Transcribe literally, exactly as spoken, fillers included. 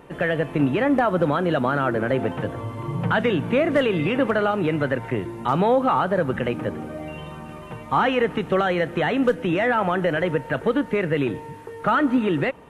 கழகத்தின் இரண்டாவது மாநில மாநாடு நடைபெற்றது. அதில் தேர்தலில் ஈடுபடலாம் என்பதற்கு அமோக ஆதரவு கிடைத்தது. ஆயிரத்தி தொள்ளாயிரத்தி ஐம்பத்தி ஏழாம் ஆண்டு நடைபெற்ற பொது தேர்தலில் காஞ்சியில்